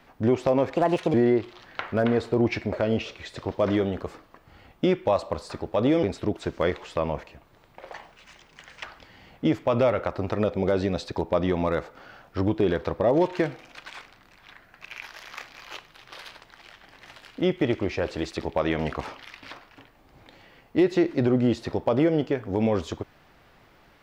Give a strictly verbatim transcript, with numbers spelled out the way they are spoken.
для установки дверей на место ручек механических стеклоподъемников и паспорт стеклоподъемников, инструкции по их установке. И в подарок от интернет-магазина Стеклоподъем эр эф жгуты электропроводки и переключатели стеклоподъемников. Эти и другие стеклоподъемники вы можете купить